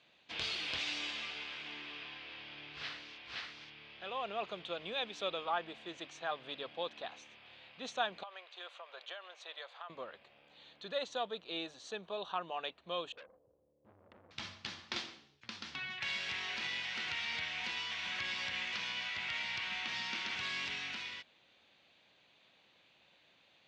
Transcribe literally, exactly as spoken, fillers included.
Hello and welcome to a new episode of I B Physics Help video podcast. This time coming to you from the German city of Hamburg. Today's topic is simple harmonic motion.